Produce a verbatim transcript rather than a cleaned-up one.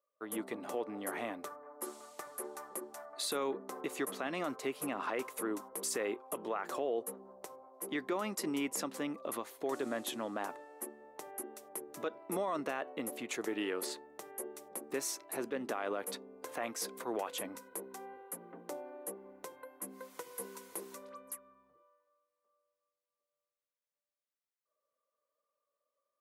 you can hold in your hand. So, if you're planning on taking a hike through, say, a black hole, you're going to need something of a four-dimensional map. But more on that in future videos. This has been Dialect. Thanks for watching.